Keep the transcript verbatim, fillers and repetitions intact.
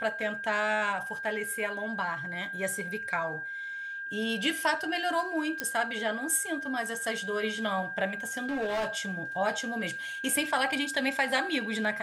para tentar fortalecer a lombar, né? E a cervical. E de fato melhorou muito, sabe? Já não sinto mais essas dores, não. Pra mim tá sendo ótimo, ótimo mesmo. E sem falar que a gente também faz amigos na